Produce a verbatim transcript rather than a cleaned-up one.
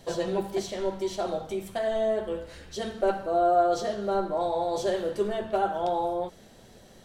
J'aime mon petit chien, mon petit chat, mon petit frère. J'aime papa, j'aime maman, j'aime tous mes parents.